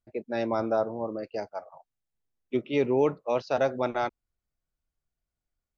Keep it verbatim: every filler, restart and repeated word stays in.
कितना ईमानदार हूँ और मैं क्या कर रहा हूँ। क्योंकि रोड और सड़क बनाना